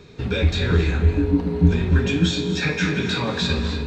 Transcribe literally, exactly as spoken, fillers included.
Bacteria. They produce tetrodotoxin.